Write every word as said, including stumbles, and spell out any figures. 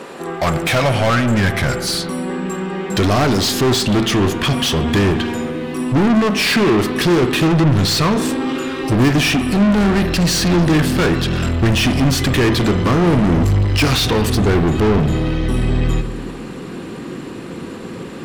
On Kalahari meerkats. Delilah's first litter of pups are dead. We are not sure if Claire killed them herself, or whether she indirectly sealed their fate when she instigated a burrow move just after they were born.